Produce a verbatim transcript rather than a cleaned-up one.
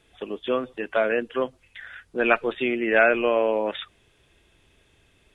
solución, si está dentro de la posibilidad de los